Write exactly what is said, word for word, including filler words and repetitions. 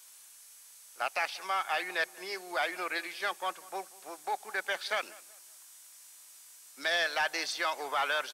L'attachement à une ethnie ou à une religion compte pour beaucoup de personnes. Mais l'adhésion aux valeurs